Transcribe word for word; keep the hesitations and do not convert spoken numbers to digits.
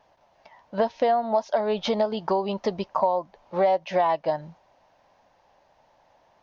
The film was originally going to be called Red Dragon.